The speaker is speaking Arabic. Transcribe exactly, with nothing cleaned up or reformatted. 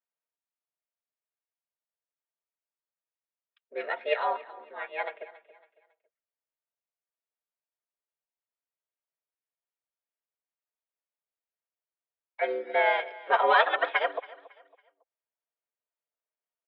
بيبقى في اه معينة كده. ال- فهو اغلب الحاجات